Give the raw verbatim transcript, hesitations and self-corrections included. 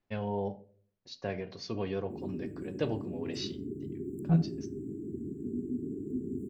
をしてあげるとすごい喜んでくれて、僕も嬉しいっていう感じですね。